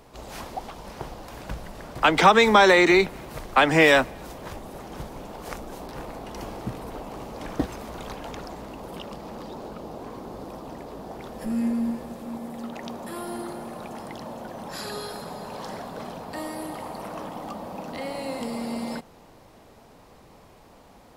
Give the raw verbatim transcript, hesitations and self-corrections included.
I'm coming, my lady. I'm here.